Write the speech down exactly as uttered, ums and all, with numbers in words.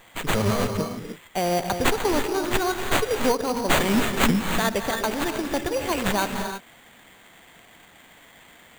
É, a pessoa falou que uma vez ela se ligou que ela falou, sabe? Que às vezes aquilo tá tão enraizado